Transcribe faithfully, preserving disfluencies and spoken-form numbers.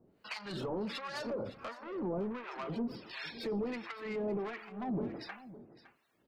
zone forever. I don't know, I am. I'm just still waiting for the, uh, the right moment.